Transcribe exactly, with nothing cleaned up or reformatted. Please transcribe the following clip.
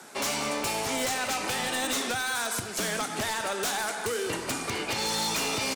He had a vanity license and a Cadillac grill.